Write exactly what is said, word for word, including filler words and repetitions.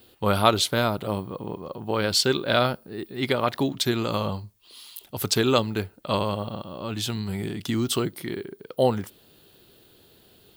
hvor jeg har det svært, og, og, og hvor jeg selv er ikke er ret god til at, at fortælle om det, og, og ligesom give udtryk øh, ordentligt.